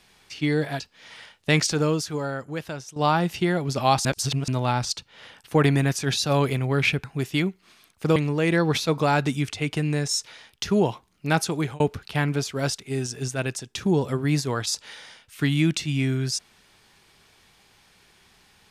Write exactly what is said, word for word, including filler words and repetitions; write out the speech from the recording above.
here at. Thanks to those who are with us live here. It was awesome in the last forty minutes or so in worship with you. For those later, we're so glad that you've taken this tool. And that's what we hope Canvas Rest is, is that it's a tool, a resource for you to use